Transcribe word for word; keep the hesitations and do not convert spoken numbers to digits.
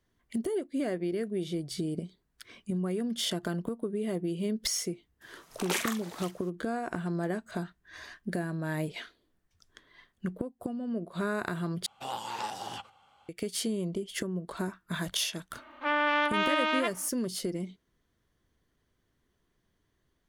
Entare ku yabaire egwije egiire, embwa y'omu kishaka nikwe kubiihabiiha empisi kuruga omuguha kuruga aha maraka ga maaya. Nikwo kukoma omuguha aha kicweka ekindi ky'omuguha aha kishaka. Entare ku yaasiimukire